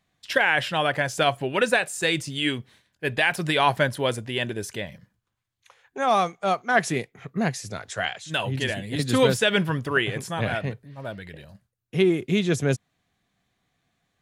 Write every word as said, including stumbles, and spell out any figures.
it's trash and all that kind of stuff. But what does that say to you that that's what the offense was at the end of this game? No, um, uh, Maxey, Maxey's not trash. No, he get out. He's he two of missed. seven from three. It's not yeah. that not that big a deal. He he just missed